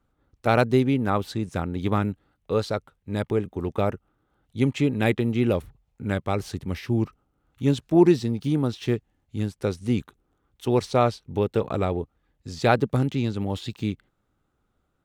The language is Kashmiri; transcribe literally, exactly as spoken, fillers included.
تارا دیوی ناوٕ سۭتۍ زاننہٕ یِوان، ٲس اکھ نیپٲلی گلوکار یِم چھِ نائٹنجیل آف نیپال سۭتۍ مشہوٗر، یِہنٛز پوٗرٕ زِنٛدگی منٛز چھےٚ یِہنٛز تصدیٖق ژور ساس بٲتھو علاوٕ زِیٛادٕ پَہن چھِ یِہنٛز موسیقی